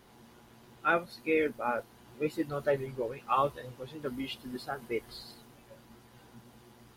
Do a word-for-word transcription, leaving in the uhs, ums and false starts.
I was scared but wasted no time in going out and crossing the bridge to the sandpits.